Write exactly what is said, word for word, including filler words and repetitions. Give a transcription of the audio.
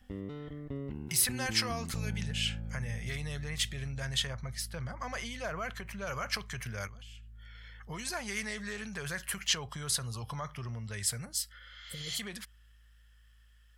İsimler çoğaltılabilir. Hani yayın evlerinin hiçbirinden de şey yapmak istemem. Ama iyiler var, kötüler var, çok kötüler var. O yüzden yayın evlerinde özellikle Türkçe okuyorsanız, okumak durumundaysanız takip edip